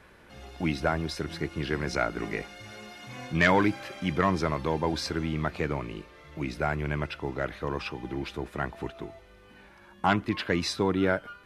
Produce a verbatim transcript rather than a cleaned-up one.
u izdanju Srpske književne zadruge. Neolit i bronzano doba u Srbiji i Makedoniji u izdanju Nemačkog arheološkog društva u Frankfurtu. Antička istorija